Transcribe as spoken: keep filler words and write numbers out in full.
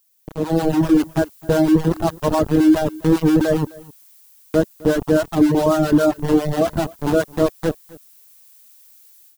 حتى من أقرب الناس إليه فسد أمواله وأخلصه.